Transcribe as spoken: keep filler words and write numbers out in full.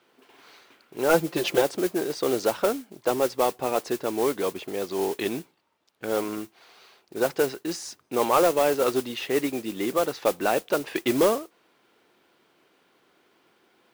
Ja, mit den Schmerzmitteln ist so eine Sache. Damals war Paracetamol, glaube ich, mehr so in. Ähm, er sagt, das ist normalerweise, also die schädigen die Leber, das verbleibt dann für immer.